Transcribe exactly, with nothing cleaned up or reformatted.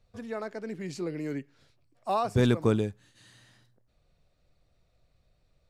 ਜਾਣਾ ਕਦੇ ਨਹੀਂ ਫੀਸ ਲੱਗਣੀ ਉਹਦੀ। ਆ ਬਿਲਕੁਲ